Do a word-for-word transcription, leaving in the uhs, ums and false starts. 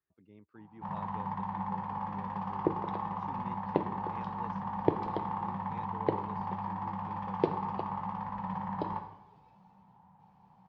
a game preview podcast that people can be able to tune into and listen to and or listen to weekly.